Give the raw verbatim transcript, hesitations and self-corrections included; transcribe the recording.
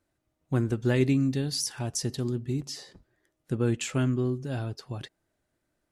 When the blading dust had settled a bit, the boy trembled out what